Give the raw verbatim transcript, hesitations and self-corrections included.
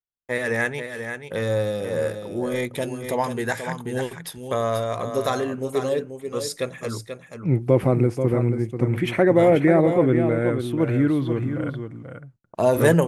تخيل يعني. آه وكان طبعا بيضحك موت، فقضيت عليه الموفي نايت بس كان حلو. نضاف على الليست ده. طب مفيش حاجة بقى ليها علاقة بالسوبر هيروز وال اه، فينوم.